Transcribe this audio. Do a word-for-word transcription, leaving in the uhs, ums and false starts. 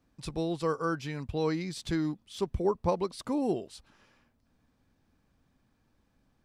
Principals are urging employees to support public schools.